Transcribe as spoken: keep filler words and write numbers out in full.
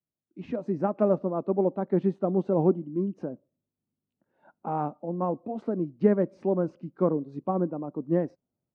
Išiel si zatelefonovať, to bolo také, že si tam musel hodiť mince. A on mal posledných deväť slovenských korún, to si pamätám ako dnes.